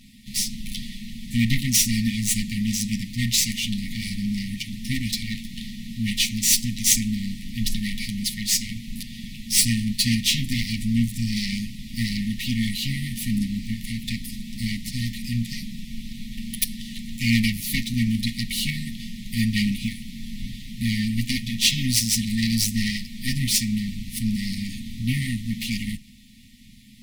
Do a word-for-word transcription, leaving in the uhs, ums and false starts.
The difference then is that there needs to be the bridge section like I had in the original prototype, which will split the signal into the right hemisphere side. So to achieve that, I've moved the uh, repeater here from the repeat optic uh, clock input, and I've effectively moved it up here and down here. Now, what that achieves is it allows the other signal from the mirror repeater